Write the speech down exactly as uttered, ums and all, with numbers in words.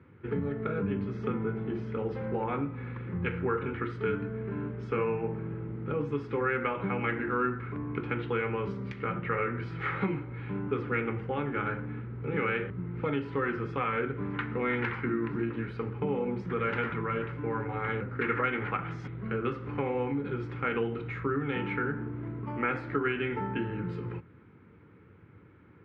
Anything like that. He just said that he sells flan if we're interested. So that was the story about how my group potentially almost got drugs from this random flan guy. But anyway, funny stories aside, I'm going to read you some poems that I had to write for my creative writing class. Okay, this poem is titled True Nature, Masquerading Thieves.